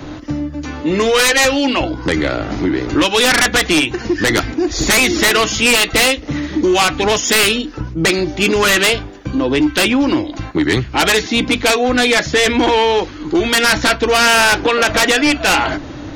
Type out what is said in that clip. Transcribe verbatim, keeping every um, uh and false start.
nueve uno. Venga, muy bien. Lo voy a repetir. Venga. seis cero siete, cuatro seis, veintinueve, noventa y uno. Muy bien. A ver si pica una y hacemos un mensaje con la calladita.